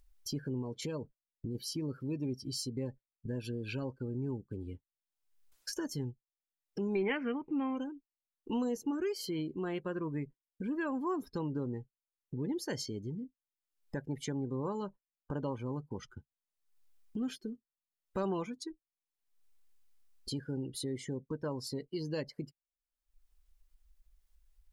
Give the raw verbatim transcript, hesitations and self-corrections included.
Тихон молчал, не в силах выдавить из себя даже жалкого мяуканья. «Кстати, меня зовут Нора. Мы с Марысей, моей подругой, живем вон в том доме. Будем соседями». Как ни в чем не бывало, продолжала кошка. «Ну что, поможете?» Тихон все еще пытался издать хоть